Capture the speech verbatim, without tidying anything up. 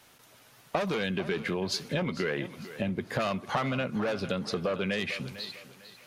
Other individuals immigrate and become permanent residents of other nations.